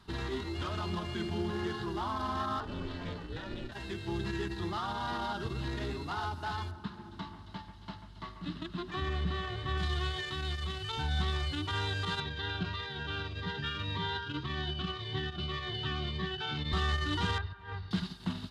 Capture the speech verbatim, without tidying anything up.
Вчора ти будеш ладушкой, ты будешь ладушкой, лада.